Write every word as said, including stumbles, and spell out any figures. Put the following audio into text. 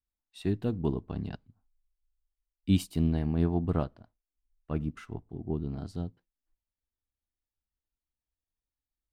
Все и так было понятно. Истинная моего брата, погибшего полгода назад,